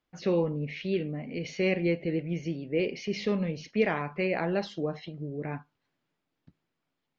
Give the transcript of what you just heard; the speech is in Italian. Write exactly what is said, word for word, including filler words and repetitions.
Canzoni, film e serie televisive si sono ispirate alla sua figura.